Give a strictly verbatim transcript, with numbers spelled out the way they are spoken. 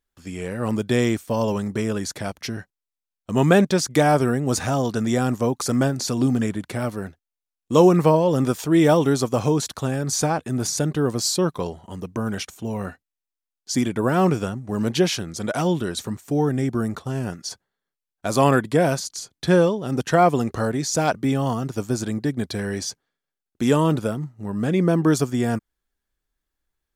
the air on the day following Bailey's capture. A momentous gathering was held in the Anvok's immense illuminated cavern. Lowenval and the three elders of the host clan sat in the center of a circle on the burnished floor. Seated around them were magicians and elders from four neighboring clans. As honored guests, Till and the traveling party sat beyond the visiting dignitaries. Beyond them were many members of the Anvok.